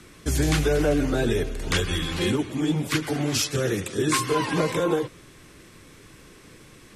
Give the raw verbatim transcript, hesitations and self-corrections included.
فين ده انا الملك، نادي الملوك مين فيكم مشترك، اثبت مكانك.